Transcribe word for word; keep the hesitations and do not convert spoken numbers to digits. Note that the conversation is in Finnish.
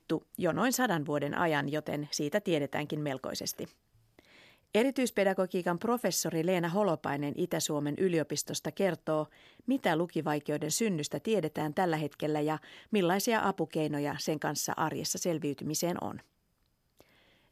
tunnettu jo noin sadan vuoden ajan, joten siitä tiedetäänkin melkoisesti. Erityispedagogiikan professori Leena Holopainen Itä-Suomen yliopistosta kertoo, mitä lukivaikeuden synnystä tiedetään tällä hetkellä ja millaisia apukeinoja sen kanssa arjessa selviytymiseen on.